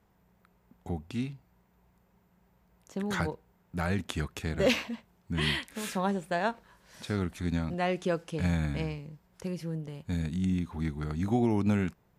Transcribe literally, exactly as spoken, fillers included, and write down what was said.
곡이 제목 가, 뭐... 날 기억해라. 네. 네. 정하셨어요? 제가 그렇게 그냥 날 기억해. 네. 네. 되게 좋은데. 네, 이 곡이고요. 이 곡을 오늘